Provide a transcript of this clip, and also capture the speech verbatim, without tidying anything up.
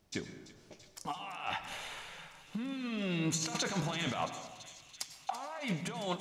Ah, hmm, stuff to complain about. I don't